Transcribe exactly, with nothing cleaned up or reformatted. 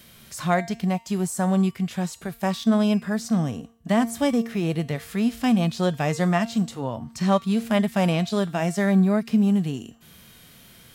It's hard to connect you with someone you can trust professionally and personally. That's why they created their free financial advisor matching tool to help you find a financial advisor in your community.